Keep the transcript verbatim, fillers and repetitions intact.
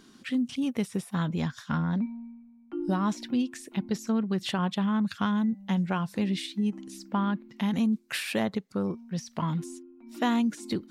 Friendly, this is Sadia Khan. Last week's episode with Shahjahan Khan and Rafe Rashid sparked an incredible response. Thanks to